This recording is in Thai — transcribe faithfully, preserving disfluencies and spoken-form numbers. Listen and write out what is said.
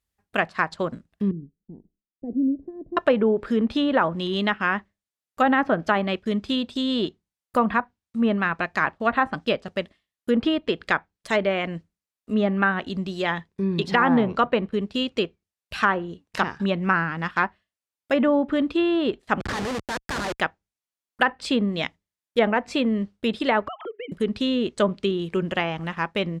ประชาชนแต่ทีนี้ถ้าไปดูพื้นที่เหล่านี้นะคะก็น่าสนใจในพื้นที่ที่กองทัพเมียนมาประกาศเพราะว่าถ้าสังเกตจะเป็นพื้นที่ติดกับชายแดนเมียนมาอินเดีย อ, อีกด้านหนึ่งก็เป็นพื้นที่ติดไทยกับเมียนมานะคะไปดูพื้นที่สำคัญในรัฐกายกับรัฐชินเนี่ยอย่างรัฐชินปีที่แล้วก็เป็นพื้นที่โจมตีรุนแรงนะคะเป็น